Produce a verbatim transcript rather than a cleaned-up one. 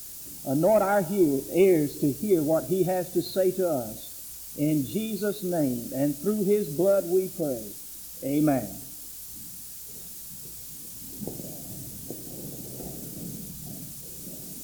Anoint our ears to hear what he has to say to us. In Jesus' name and through his blood we pray. Amen.